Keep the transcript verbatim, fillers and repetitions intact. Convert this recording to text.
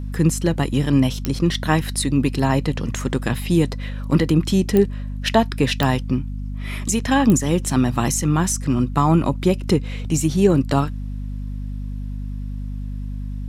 Künstler bei ihren nächtlichen Streifzügen begleitet und fotografiert unter dem Titel Stadtgestalten. Sie tragen seltsame weiße Masken und bauen Objekte, die sie hier und dort